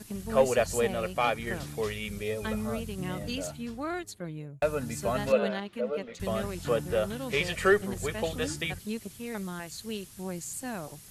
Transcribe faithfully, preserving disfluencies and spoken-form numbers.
Cole would have to wait another five years before he'd even be able to hunt. I'm reading out these few words for you. That wouldn't be fun. So that you and I can get to know each other a little bit. But he's a trooper. We pulled this Steve. You could hear my sweet voice so.